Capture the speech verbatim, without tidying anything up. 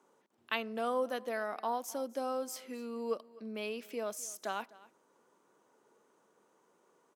I know that there are also those who may feel stuck